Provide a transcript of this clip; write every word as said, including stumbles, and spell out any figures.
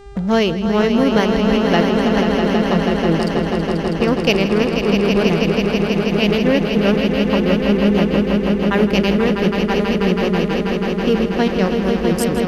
হয়, মই মোৰ বান্ধৱীক বাগিচা বান্ধিবলৈ সহায় কৰিছোঁ। তেওঁ কেনেদৰে ফুল ৰুব লাগে, কেনেদৰে ফুলৰ খেতি সংৰক্ষণ কৰিব লাগে আৰু কেনেদৰে প্ৰতিপালন কৰিব লাগে সেই বিষয়ে তেওঁক মই কৈছোঁ।